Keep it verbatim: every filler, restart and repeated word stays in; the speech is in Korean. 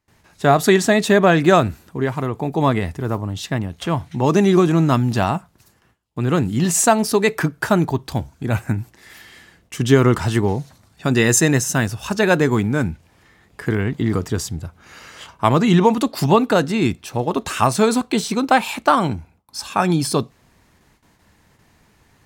자, 앞서 일상의 재발견, 우리 하루를 꼼꼼하게 들여다보는 시간이었죠. 뭐든 읽어주는 남자. 오늘은 일상 속의 극한 고통이라는 주제어를 가지고 현재 에스엔에스상에서 화제가 되고 있는 글을 읽어드렸습니다. 아마도 일 번부터 구 번까지 적어도 다섯, 여섯 개씩은 다 해당 사항이 있었던